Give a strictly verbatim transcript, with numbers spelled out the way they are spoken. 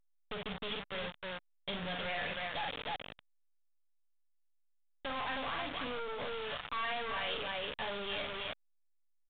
with a deeper in the very study. So I wanted to highlight Eliot